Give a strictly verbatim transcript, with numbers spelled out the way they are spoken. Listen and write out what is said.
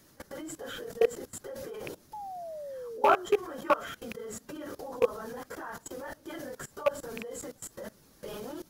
триста шестьдесят степеней. Uočimo još i da je zbir uglova na kratima jednak sto osamdeset stepeni